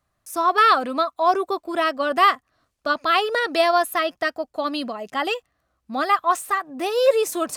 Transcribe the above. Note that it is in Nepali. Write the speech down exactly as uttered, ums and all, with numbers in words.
सभाहरूमा अरूको कुरा गर्दा तपाईँमा व्यावसायिकताको कमी भएकाले मलाई असाध्यै रिस उठ्छ।